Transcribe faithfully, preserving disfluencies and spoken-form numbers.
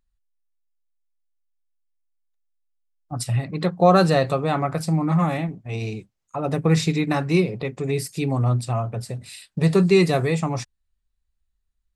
আচ্ছা, হ্যাঁ, এটা করা যায়, তবে আমার কাছে মনে হয় এই আলাদা করে সিঁড়ি না দিয়ে এটা একটু রিস্কি মনে হচ্ছে আমার কাছে। ভেতর দিয়ে যাবে, সমস্যা।